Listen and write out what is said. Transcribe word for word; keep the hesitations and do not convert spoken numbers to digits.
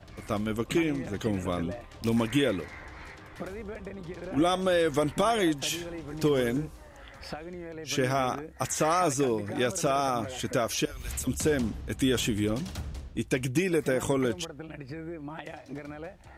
אותם מבקרים, זה כמובן לא מגיע לו. אולם ון פריג' טוען שההצעה הזו היא הצעה שתאפשר לצמצם את אי השוויון, היא תגדיל את היכולת